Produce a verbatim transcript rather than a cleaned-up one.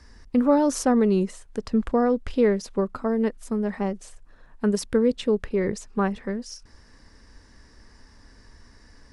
In royal ceremonies, the temporal peers wore coronets on their heads, and the spiritual peers mitres.